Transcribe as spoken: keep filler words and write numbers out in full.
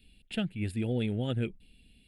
Chunky is the only one who...